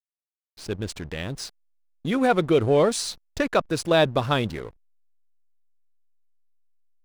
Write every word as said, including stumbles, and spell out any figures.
said Mister Dance. "You have a good horse. Take up this lad behind you."